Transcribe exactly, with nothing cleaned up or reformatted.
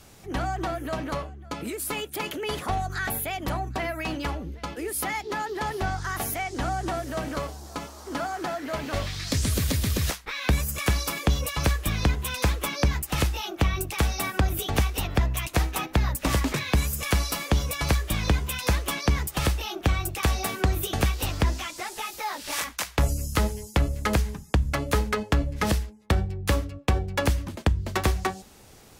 No, no, no, no. You say take me home, I said no, Perignon. You said no, no, no, I said no, no, no, no. No, no, no, no.